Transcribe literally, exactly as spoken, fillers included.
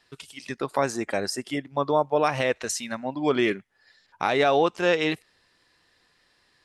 do que, que ele tentou fazer, cara. Eu sei que ele mandou uma bola reta, assim, na mão do goleiro. Aí a outra, ele